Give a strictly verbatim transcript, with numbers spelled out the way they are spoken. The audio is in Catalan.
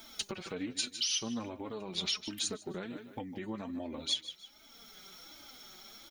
Els preferits són a la vora dels esculls de corall on viuen amb moles.